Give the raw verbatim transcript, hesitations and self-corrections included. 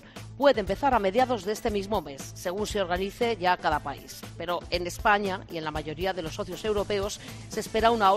puede empezar a mediados de este mismo mes, según se organice ya cada país. Pero en España y en la mayoría de los socios europeos se espera una